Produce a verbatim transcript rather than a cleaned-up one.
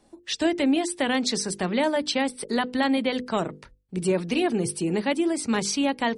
что это место раньше составляло часть Ла Плане дель Корп, где в древности находилась Массия Кальканта.